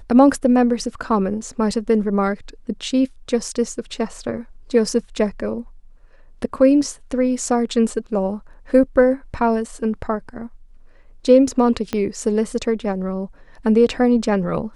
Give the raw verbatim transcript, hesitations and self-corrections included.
Amongst the members of Commons might have been remarked the Chief Justice of Chester, Joseph Jekyll, the Queen's three Sergeants-at-Law, Hooper, Powis and Parker, James Montague, Solicitor General, and the Attorney General,